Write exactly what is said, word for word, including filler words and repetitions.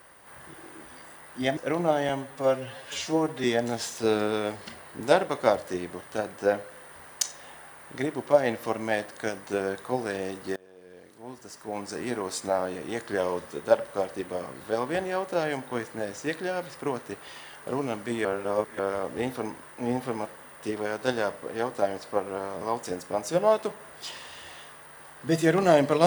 Ja runājam par šodienas darba kārtību, tad gribu painformēt, kad kolēģe Gultas kundze ierosināja iekļaut darba kārtībā vēl vienu jautājumu, ko es neesmu iekļāvis, proti runa bija par inform, informatīvajā daļā jautājums par Laucienas pansionātu. Bet, ja runājam par